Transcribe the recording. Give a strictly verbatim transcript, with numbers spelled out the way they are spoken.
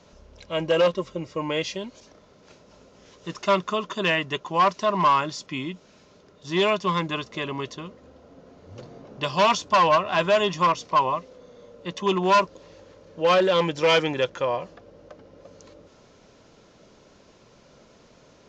and a lot of information. It can calculate the quarter mile speed, zero to one hundred kilometer, the horsepower, average horsepower. It will work while I'm driving the car.